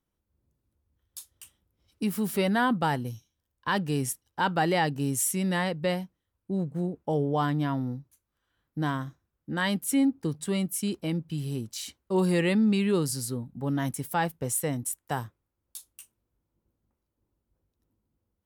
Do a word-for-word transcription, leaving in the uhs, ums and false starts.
Ifufe n'abalị abalị a ga-esi n'ebe ugwu ọwụwa anyanwụ na nineteen to twenty milimita. Ohere mmiri ozuzo bụ ninety-five percent taa.